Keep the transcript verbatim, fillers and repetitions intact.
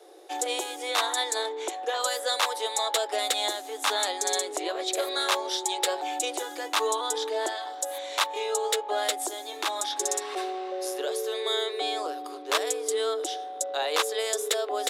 Ты идеально, давай замутим, но пока не официально. Девочка в наушниках идет как кошка и улыбается немножко. Здравствуй, моя милая, куда идешь? А если я с тобой